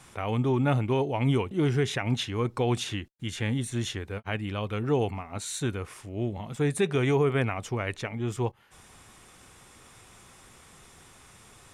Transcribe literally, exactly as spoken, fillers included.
打温度，那很多网友又会想起会勾起以前一直写的海底捞的肉麻式的服务啊，所以这个又会被拿出来讲，就是说